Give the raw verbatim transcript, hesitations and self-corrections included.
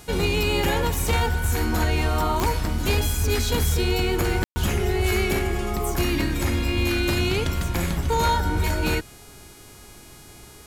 Мира, но в сердце моем есть еще силы жить и любить. Пламя и